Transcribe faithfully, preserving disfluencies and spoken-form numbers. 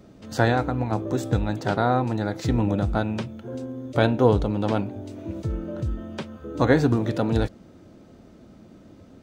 Saya akan menghapus dengan cara menyeleksi menggunakan pen tool, teman-teman. Oke, sebelum kita menyeleksi